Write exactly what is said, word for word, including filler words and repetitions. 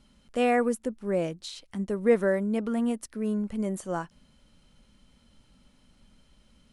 There was the bridge and the river nibbling its green peninsula.